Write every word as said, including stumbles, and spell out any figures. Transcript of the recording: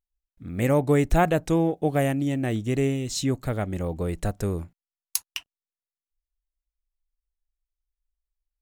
Mĩrongo ĩtandatũ ũgayanie na igĩrĩ ciũkaga mĩrongo ĩtatũ.